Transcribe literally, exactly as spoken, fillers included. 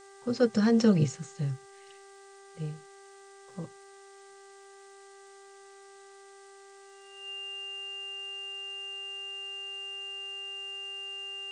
콘서트 한 적이 있었어요. 네. 어,